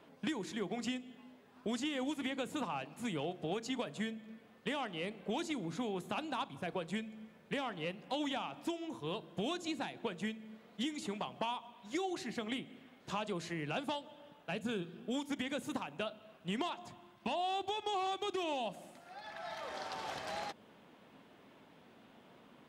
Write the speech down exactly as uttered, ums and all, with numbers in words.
六十六公斤，五届乌兹别克斯坦自由搏击冠军，零二年国际武术散打比赛冠军，零二年欧亚综合搏击赛冠军，英雄榜八，优势胜利。他就是蓝方，来自乌兹别克斯坦的尼马特·巴巴穆罕默多夫。